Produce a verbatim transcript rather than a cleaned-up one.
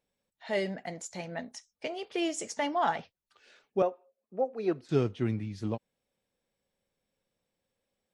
home entertainment. Can you please explain why? Well, what we observed during these